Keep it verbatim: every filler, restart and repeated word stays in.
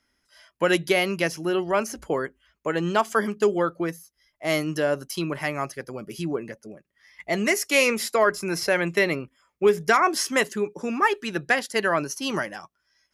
but again, gets little run support, but enough for him to work with, and uh, the team would hang on to get the win, but he wouldn't get the win. And this game starts in the seventh inning with Dom Smith, who who might be the best hitter on this team right now,